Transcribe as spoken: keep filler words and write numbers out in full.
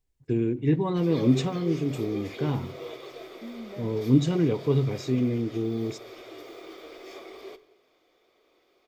그 일본 하면 온천이 좀 좋으니까 음, 어, 네. 온천을 엮어서 갈 수 있는 곳